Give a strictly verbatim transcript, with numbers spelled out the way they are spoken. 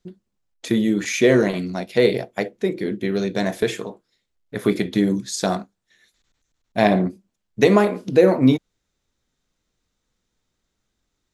to you sharing like, hey, I think it would be really beneficial if we could do some. Um, they might, they don't need